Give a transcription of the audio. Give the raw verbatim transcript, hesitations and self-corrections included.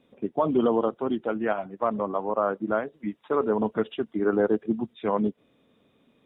che quando i lavoratori italiani vanno a lavorare di là in Svizzera devono percepire le retribuzioni